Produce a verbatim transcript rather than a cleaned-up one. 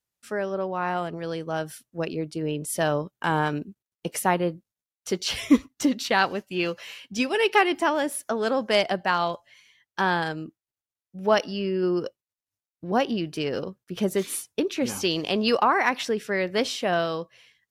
for a little while and really love what you're doing. So um, excited to ch- to chat with you. Do you want to kind of tell us a little bit about um, what you what you do? Because it's interesting. Yeah. And you are actually, for this show,